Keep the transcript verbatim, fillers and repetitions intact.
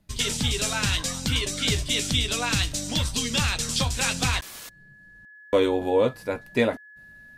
Kér, kér a lány, kér, kér, kér, kér a lány, mozdulj már, csak rád vágy. Jó volt, tehát tényleg